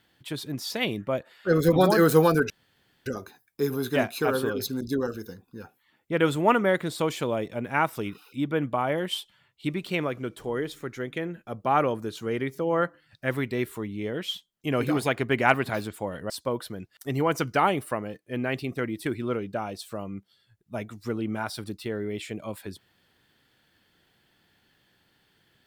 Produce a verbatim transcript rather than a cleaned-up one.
just insane. But it was a wonder, one, it was a wonder drug. It was going to yeah, cure everything. It was going to do everything. Yeah. Yeah. There was one American socialite, an athlete, Eben Byers. He became like notorious for drinking a bottle of this Radithor every day for years. You know, he was like a big advertiser for it, right? Spokesman. And he winds up dying from it in nineteen thirty-two. He literally dies from like really massive deterioration of his